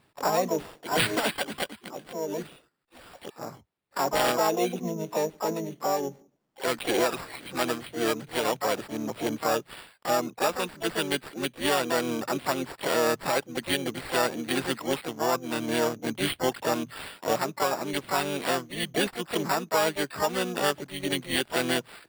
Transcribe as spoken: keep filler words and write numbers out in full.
Hayır, natürlich. Aber da lege ich mich nicht fest, dann nehme ich beides. Okay, ja, das, ich meine, das ist wir können auch beides nehmen, auf jeden Fall. Ähm, lass uns ein bisschen mit, mit dir in deinen Anfangszeiten beginnen. Du bist ja in Wesel groß geworden, in der Nähe in Duisburg, dann äh, Handball angefangen. Äh, wie bist du zum Handball gekommen? Äh, für diejenigen, die jetzt deine